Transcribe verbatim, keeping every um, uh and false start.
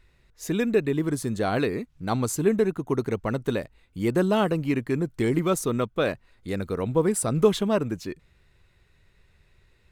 Cylinder delivery செஞ்ச ஆளு நம்ம சிலிண்டருக்கு கொடுக்கற பணத்துல எதெல்லாம் அடங்கியிருக்குன்னு தெளிவா சொன்னப்ப எனக்கு ரொம்பவே சந்தோஷமா இருந்துச்சு.